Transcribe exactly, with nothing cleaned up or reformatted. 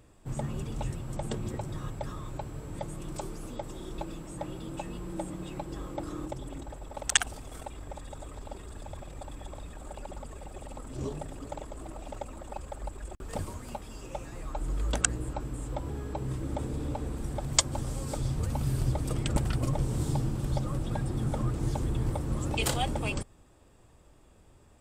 Anxiety Treatment Center dot com. That's the O C D and Anxiety Treatment Center dot com. In one point